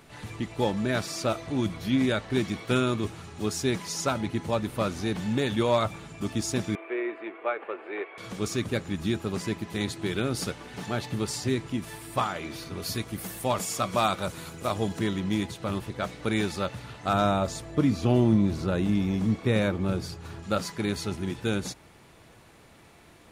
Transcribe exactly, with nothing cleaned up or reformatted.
que começa o dia acreditando, você que sabe que pode fazer melhor do que sempre fez e vai fazer, você que acredita, você que tem esperança, mas que você que faz, você que força a barra para romper limites, para não ficar presa às prisões aí internas das crenças limitantes.